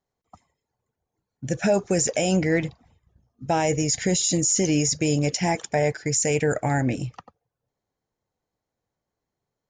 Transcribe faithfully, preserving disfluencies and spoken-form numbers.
The Pope was angered by these Christian cities being attacked by a Crusader army.